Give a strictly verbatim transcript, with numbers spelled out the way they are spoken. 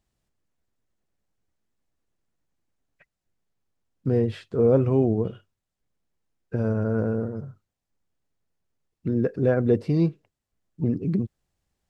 ماشي، طب هل هو آه ل- لاعب لاتيني من الإجنبي؟